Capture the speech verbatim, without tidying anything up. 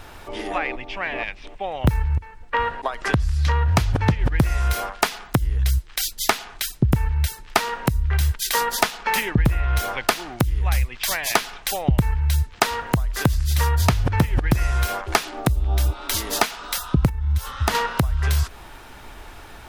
Slightly transform. Like this. Here it is. Yeah. Here it is. The groove yeah. Slightly transform. Like this. Here it is. Yeah.